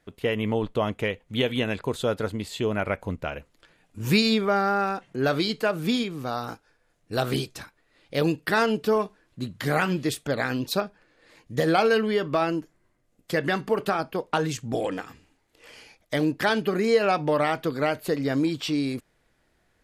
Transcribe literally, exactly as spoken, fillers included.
Tieni molto anche via via nel corso della trasmissione a raccontare. Viva la vita, viva la vita! È un canto di grande speranza dell'Alleluia Band che abbiamo portato a Lisbona. È un canto rielaborato grazie agli amici